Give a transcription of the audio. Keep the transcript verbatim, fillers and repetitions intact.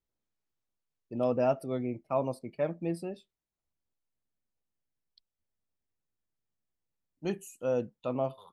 Genau, der hat sogar gegen Kaunas gekämpft mäßig. Nichts, äh, danach